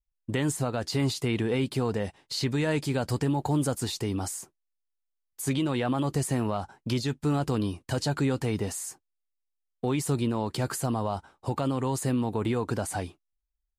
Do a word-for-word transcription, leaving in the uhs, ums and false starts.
電波がチェンしている影響で渋谷駅がとても混雑しています。次の山手線はにじゅっぷん後に到着予定です。お急ぎのお客様は他の路線もご利用ください。